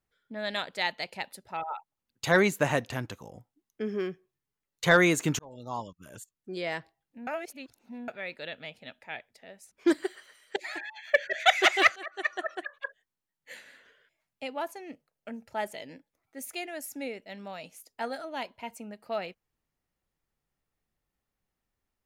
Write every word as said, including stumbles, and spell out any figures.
No, they're not dead. They're kept apart. Terry's the head tentacle. Mm-hmm. Terry is controlling all of this. Yeah. Obviously, not very good at making up characters. It wasn't unpleasant. The skin was smooth and moist, a little like petting the koi.